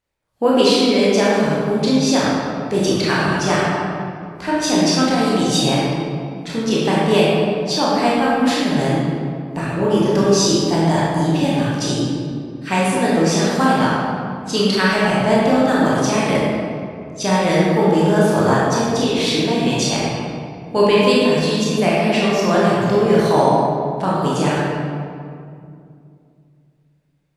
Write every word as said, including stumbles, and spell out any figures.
我给世人讲反攻真相，被警察绑架，他们想敲诈一笔钱，冲进饭店，撬开办公室的门，把屋里的东西翻得一片狼藉，孩子们都吓坏了，警察还百般刁难我的家人，家人共被勒索了将近十万元钱。我被非法拘禁在看守所两个多月后放回家。